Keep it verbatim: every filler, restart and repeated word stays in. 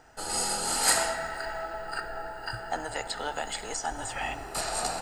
And the victor will eventually ascend the throne.